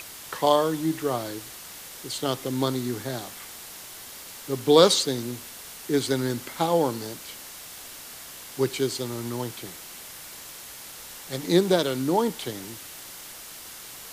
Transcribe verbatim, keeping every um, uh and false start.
car you drive. It's not the money you have. The blessing is an empowerment, which is an anointing. And in that anointing,